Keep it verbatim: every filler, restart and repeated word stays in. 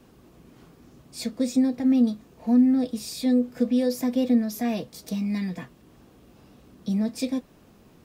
食事のためにほんの一瞬首を下げるのさえ危険なのだ。命が